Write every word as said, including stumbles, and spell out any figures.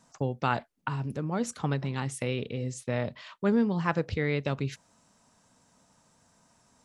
for, but um, the most common thing I see is that women will have a period, they'll be